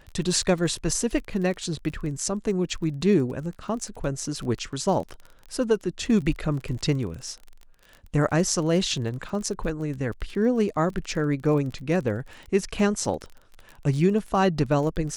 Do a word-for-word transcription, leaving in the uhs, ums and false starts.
to discover specific connections between something which we do and the consequences which result, so that the two become continuous. Their isolation, and consequently their purely arbitrary going together, is cancelled. A unified developing